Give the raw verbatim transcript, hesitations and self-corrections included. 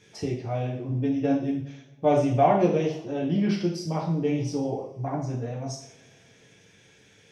Tick halt. Und wenn die dann im quasi waagerecht, äh, Liegestütz machen, denke ich so: „Wahnsinn, ey, was“